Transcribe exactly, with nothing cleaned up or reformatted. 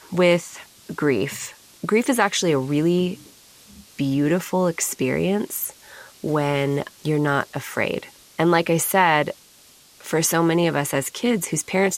with grief. Grief is actually a really beautiful experience when you're not afraid. And like I said, for so many of us as kids whose parents